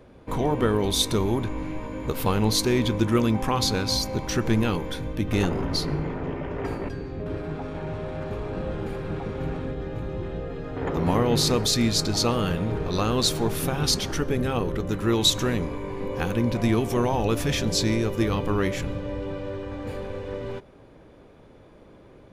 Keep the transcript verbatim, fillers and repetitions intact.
Core barrels stowed, the final stage of the drilling process, the tripping out, begins. The Marl Subsea's design allows for fast tripping out of the drill string, adding to the overall efficiency of the operation.